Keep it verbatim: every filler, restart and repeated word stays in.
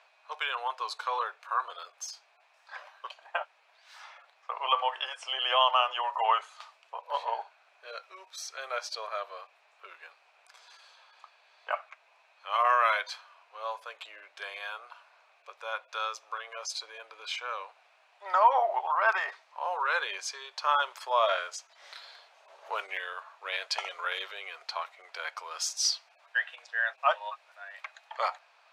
Hope you didn't want those colored permanents. Yeah. So Ulamog eats Liliana and Yorgoyf. Uh-oh. Yeah, oops, and I still have a Hugin. Yep. Alright. Well, thank you, Dan. But that does bring us to the end of the show. No, already. Already. See, time flies when you're ranting and raving and talking deck lists. Drinking beer in the middle of the night. Ah.